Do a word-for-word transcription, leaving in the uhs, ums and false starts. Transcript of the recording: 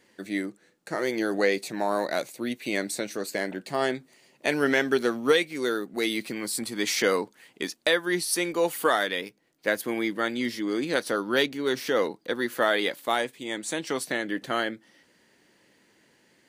review coming your way tomorrow at three p m Central Standard Time. And remember, the regular way you can listen to this show is every single Friday. That's when we run usually. That's our regular show every Friday at five p m Central Standard Time.